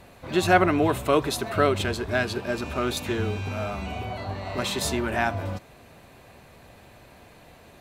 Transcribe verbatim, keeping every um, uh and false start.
Just having a more focused approach as, as, as opposed to um, let's just see what happens.